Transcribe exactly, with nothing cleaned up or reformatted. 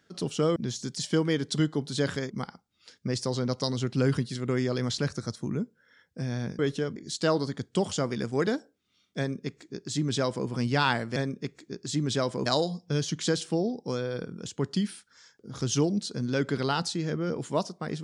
of zo. Dus het is veel meer de truc om te zeggen, maar meestal zijn dat dan een soort leugentjes waardoor je je alleen maar slechter gaat voelen. Uh, weet je, stel dat ik het toch zou willen worden en ik uh, zie mezelf over een jaar en ik uh, zie mezelf ook wel uh, succesvol, uh, sportief, gezond, een leuke relatie hebben of wat het maar is.